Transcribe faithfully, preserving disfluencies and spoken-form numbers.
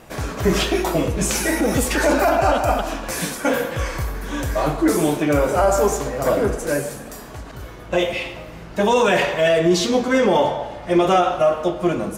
結構持ってるんですか。握力持っていかれます。あ、そうですね。握力つらいですね。はい。ってことで、えー、に種目めも、えー、またラットプルなんです。